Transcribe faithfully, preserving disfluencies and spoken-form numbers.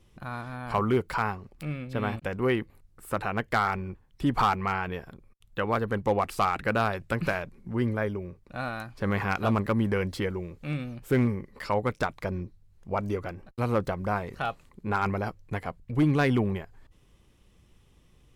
เขาเลือกข้างใช่ไหมแต่ด้วยสถานการณ์ที่ผ่านมาเนี่ยจะว่าจะเป็นประวัติศาสตร์ก็ได้ตั้งแต่วิ่งไล่ลุงใช่ไหมฮะแล้วมันก็มีเดินเชียร์ลุงซึ่งเขาก็จัดกันวันเดียวกันแล้วเราจำได้นานมาแล้วนะครับวิ่งไล่ลุงเนี่ย